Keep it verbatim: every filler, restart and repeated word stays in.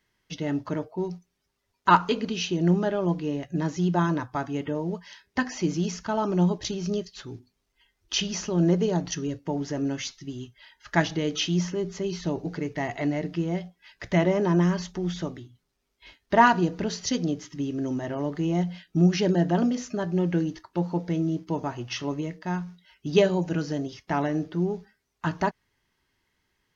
každém kroku, a i když je numerologie nazývána pavědou, tak si získala mnoho příznivců. Číslo nevyjadřuje pouze množství, v každé číslici jsou ukryté energie, které na nás působí. Právě prostřednictvím numerologie můžeme velmi snadno dojít k pochopení povahy člověka, jeho vrozených talentů a tak